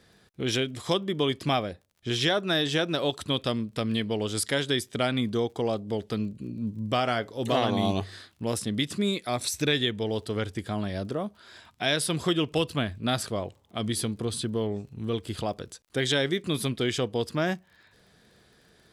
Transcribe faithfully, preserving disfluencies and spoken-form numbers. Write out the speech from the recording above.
že chodby boli tmavé. Že žiadne, žiadne okno tam, tam nebolo, že z každej strany dookola bol ten barák obalený áno, áno. vlastne bytmi a v strede bolo to vertikálne jadro. A ja som chodil po tme na schvál, aby som proste bol veľký chlapec. Takže aj vypnúť som to išiel po tme.